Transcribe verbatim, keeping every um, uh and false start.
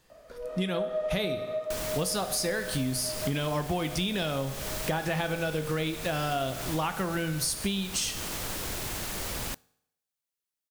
You know, hey, what's up, Syracuse? You know, our boy Dino got to have another great uh, locker room speech